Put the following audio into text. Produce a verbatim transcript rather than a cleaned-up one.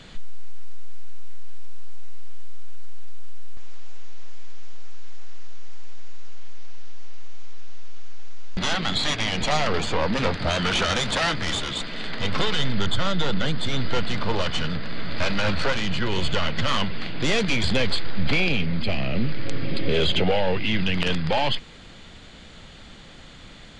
And see the entire assortment of Parmigiani timepieces, including the Tonda nineteen fifty collection at Manfredi Jewels dot com. The Yankees' next game time is tomorrow evening in Boston.